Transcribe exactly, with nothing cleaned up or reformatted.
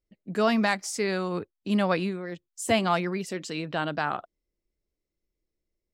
going back to, you know, what you were saying, all your research that you've done about